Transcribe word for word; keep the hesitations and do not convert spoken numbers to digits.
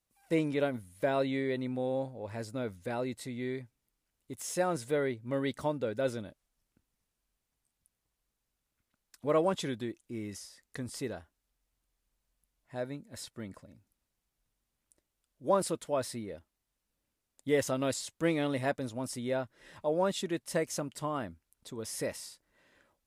thing you don't value anymore or has no value to you. It sounds very Marie Kondo, doesn't it? What I want you to do is consider having a spring clean. Once or twice a year. Yes, I know spring only happens once a year. I want you to take some time to assess